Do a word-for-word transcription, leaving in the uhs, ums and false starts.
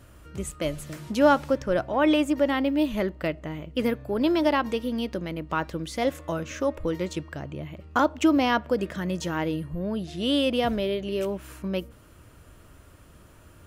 Dispenser, जो आपको थोड़ा और लेजी बनाने में हेल्प करता है। इधर कोने में अगर आप देखेंगे तो मैंने बाथरूम शेल्फ और सोप होल्डर चिपका दिया है। अब जो मैं आपको दिखाने जा रही हूँ ये एरिया मेरे लिए उफ, मैं